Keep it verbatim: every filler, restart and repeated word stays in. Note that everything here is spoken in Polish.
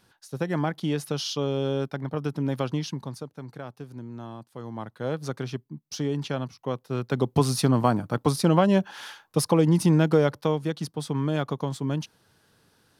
Strategia marki jest też e, tak naprawdę tym najważniejszym konceptem kreatywnym na twoją markę w zakresie przyjęcia na przykład e, tego pozycjonowania. Tak? Pozycjonowanie to z kolei nic innego jak to, w jaki sposób my jako konsumenci